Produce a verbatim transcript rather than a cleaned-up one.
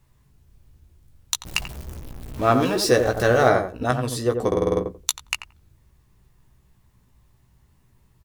Maame no hyɛ atare a n'ahosuo yɛ kɔkɔɔ.